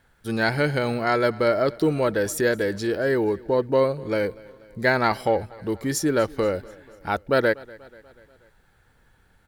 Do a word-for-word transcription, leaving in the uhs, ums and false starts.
dunyahehe ŋu alebe eto mɔ ɖe sia ɖe dzi eye wòkpɔ gbɔ le Ghana xɔ ɖokui si le ƒe akpe ɖe